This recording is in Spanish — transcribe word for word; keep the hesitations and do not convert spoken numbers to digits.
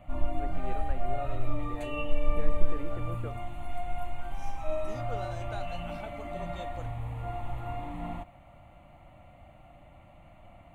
recibieron ayuda de, de alguien. Ya ves que te dice mucho. Sí, pero la neta, ajá, por lo que... Por...